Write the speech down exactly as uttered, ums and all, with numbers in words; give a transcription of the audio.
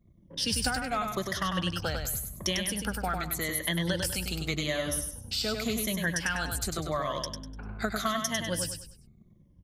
She started off with comedy clips, dancing performances, and lip-syncing videos, showcasing her talents to the world. Her content was